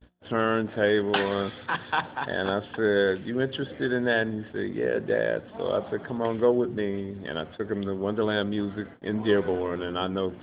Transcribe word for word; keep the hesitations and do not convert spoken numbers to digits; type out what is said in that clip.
turntable, and, and I said, "You interested in that?" And he said, "Yeah, Dad." So I said, "Come on, go with me." And I took him to Wonderland Music in Dearborn, and I know